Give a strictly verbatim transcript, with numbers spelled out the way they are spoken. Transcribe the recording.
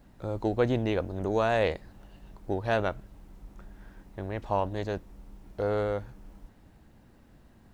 เออกูก็ยินดีกับมึงด้วยกูแค่แบบยังไม่พร้อมที่จะเออ